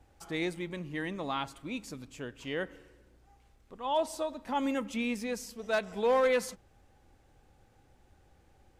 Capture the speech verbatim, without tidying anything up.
days we've been hearing the last weeks of the church year, but also the coming of Jesus with that glorious